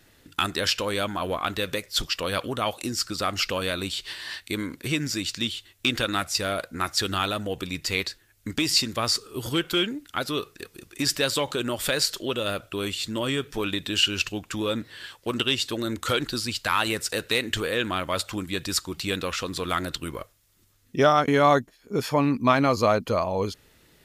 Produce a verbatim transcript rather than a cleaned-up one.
an der Steuermauer, an der Wegzugsteuer oder auch insgesamt steuerlich im hinsichtlich internationaler Mobilität ein bisschen was rütteln? Also ist der Sockel noch fest oder durch neue politische Strukturen und Richtungen könnte sich da jetzt eventuell mal was tun? Wir diskutieren doch schon so lange drüber. Ja, Jörg, von meiner Seite aus.